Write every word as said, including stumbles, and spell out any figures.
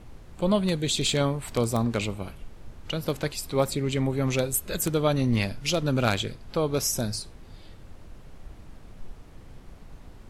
ponownie byście się w to zaangażowali. Często w takiej sytuacji ludzie mówią, że zdecydowanie nie, w żadnym razie, to bez sensu.